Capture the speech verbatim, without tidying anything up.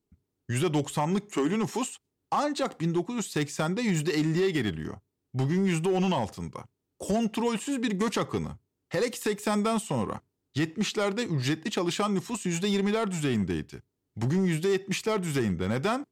yüzde doksanlık köylü nüfus ancak bin dokuz yüz seksende yüzde elliye geriliyor. Bugün yüzde onun altında. Kontrolsüz bir göç akını. Hele ki seksenden sonra. yetmişlerde ücretli çalışan nüfus yüzde yirmiler düzeyindeydi. Bugün yüzde yetmişler düzeyinde. Neden?